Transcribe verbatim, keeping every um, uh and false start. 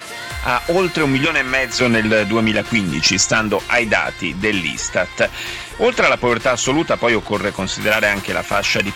a oltre un milione e mezzo nel duemilaquindici, stando ai dati dell'Istat. Oltre alla povertà assoluta, poi occorre considerare anche la fascia di